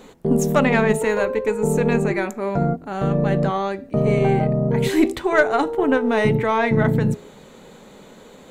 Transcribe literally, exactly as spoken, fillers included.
It's funny how I say that because as soon as I got home, uh, my dog, he actually tore up one of my drawing reference